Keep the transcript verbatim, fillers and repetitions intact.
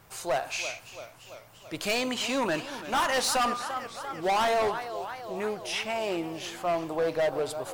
flesh, became human, not as some wild new change from the way God was before.